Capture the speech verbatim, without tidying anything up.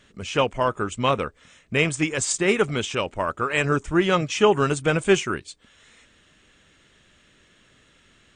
Michelle Parker's mother names the estate of Michelle Parker and her three young children as beneficiaries.